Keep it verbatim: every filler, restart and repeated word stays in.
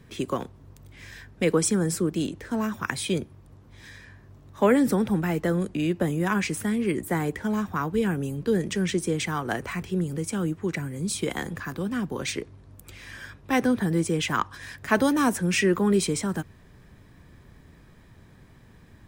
提供。美国新闻速递特拉华讯，候任总统拜登于本月二十三日在特拉华威尔明顿正式介绍了他提名的教育部长人选卡多纳博士。拜登团队介绍，卡多纳曾是公立学校的